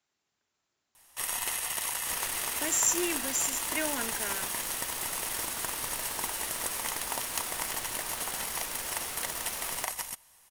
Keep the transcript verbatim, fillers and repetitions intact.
Спасибо, сестренка.